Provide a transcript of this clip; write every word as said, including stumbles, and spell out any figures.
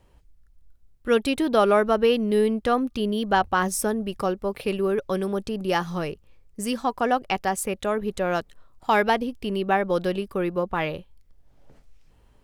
প্ৰতিটো দলৰ বাবে নূন্যতম তিনি বা পাঁচজন বিকল্প খেলুৱৈৰ অনুমতি দিয়া হয়, যিসকলক এটা ছেটৰ ভিতৰত সৰ্বাধিক তিনিবাৰ বদলি কৰিব পাৰে।